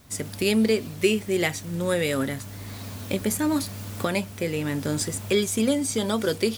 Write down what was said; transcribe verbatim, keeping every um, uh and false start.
septiembre desde las nueve horas. Empezamos con este lema entonces: el silencio no protege,